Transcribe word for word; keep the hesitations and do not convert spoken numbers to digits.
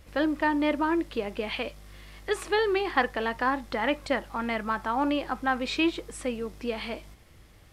Film का निर्माण किया गया है। इस फिल्म में हर कलाकार, डायरेक्टर और निर्माताओं ने अपना विशेष सहयोग दिया है।